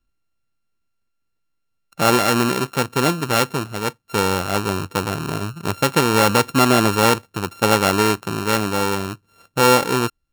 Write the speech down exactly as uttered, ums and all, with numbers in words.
اه لا، من الكرتونات بتاعتهم حاجات آه، عظمة طبعا. آه. انا فاكر باتمان وانا صغير كنت بتفرج عليه، كان جامد اوي يعني. هو